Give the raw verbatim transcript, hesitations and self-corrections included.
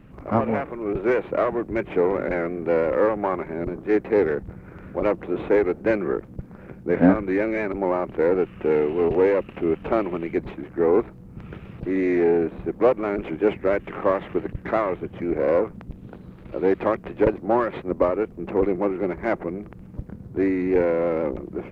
What happened was this. Albert Mitchell and uh, Earl Monahan and Jay Taylor went up to the sale at Denver. They yeah. found a young animal out there that uh, will weigh up to a ton when he gets his growth. He is, the bloodlines are just right to cross with the cows that you have. Uh, they talked to Judge Morrison about it and told him what was going to happen. The, uh, the